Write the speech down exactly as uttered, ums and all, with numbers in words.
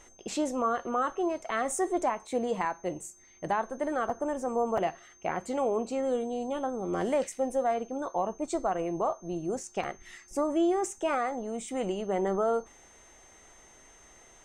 she's mar- marking it as if it actually happens. യഥാർത്ഥത്തിൽ നടക്കുന്നൊരു സംഭവം പോലെ ക്യാറ്റിന് ഓൺ ചെയ്ത് കഴിഞ്ഞ് കഴിഞ്ഞാൽ അത് നല്ല എക്സ്പെൻസീവ് ആയിരിക്കും എന്ന് ഉറപ്പിച്ച് പറയുമ്പോൾ we use can. So we use can usually whenever